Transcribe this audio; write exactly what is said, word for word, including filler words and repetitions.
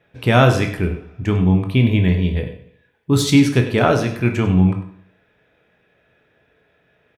क्या जिक्र जो मुमकिन ही नहीं है, उस चीज़ का क्या जिक्र जो मुमकिन